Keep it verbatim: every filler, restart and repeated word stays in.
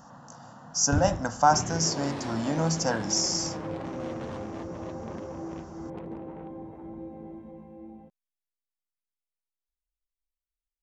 Select the fastest way to Eunos Terrace.